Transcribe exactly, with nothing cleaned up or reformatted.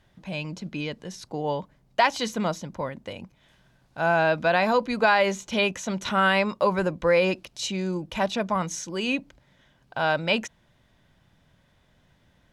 paying to be at this school. That's just the most important thing. Uh, but I hope you guys take some time over the break to catch up on sleep. Uh, make